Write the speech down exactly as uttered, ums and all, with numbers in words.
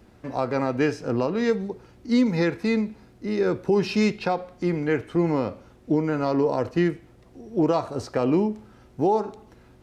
ագանադես լալու եւ իմ հերթին փոշի չափ իմ ներդրումը ունենալու արդիվ ուրախ զգալու, որ